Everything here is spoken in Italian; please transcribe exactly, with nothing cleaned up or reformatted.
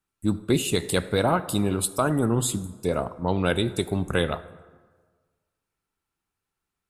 Più pesci acchiapperà chi nello stagno non si butterà, ma una rete comprerà.